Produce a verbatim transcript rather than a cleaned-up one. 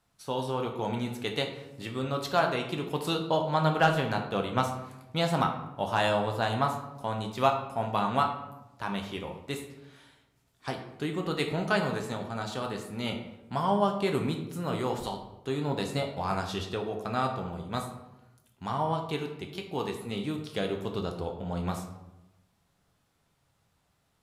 想像力を身につけて自分の力で生きるコツを学ぶラジオになっております。皆様、おはようございます。こんにちは、こんばんは。ためひろです。はい。ということで、今回のですね、お話はですね、間を分けるみっつの要素というのをですね、お話ししておこうかなと思います。間を分けるって結構ですね、勇気がいることだと思います。